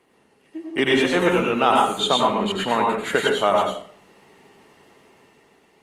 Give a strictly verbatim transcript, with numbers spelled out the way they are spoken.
It is evident enough that someone was trying to trespass